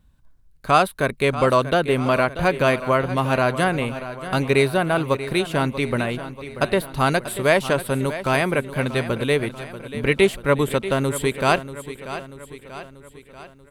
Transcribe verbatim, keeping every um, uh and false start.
ਖ਼ਾਸ ਕਰਕੇ ਬੜੌਦਾ ਦੇ ਮਰਾਠਾ ਗਾਇਕਵਾੜ ਮਹਾਰਾਜਾਂ ਨੇ ਅੰਗਰੇਜ਼ਾਂ ਨਾਲ ਵੱਖਰੀ ਸ਼ਾਂਤੀ ਬਣਾਈ ਅਤੇ ਸਥਾਨਕ ਸਵੈ ਸ਼ਾਸਨ ਨੂੰ ਕਾਇਮ ਰੱਖਣ ਦੇ ਬਦਲੇ ਵਿੱਚ ਬ੍ਰਿਟਿਸ਼ ਪ੍ਰਭੂਸੱਤਾ ਨੂੰ ਸਵੀਕਾਰ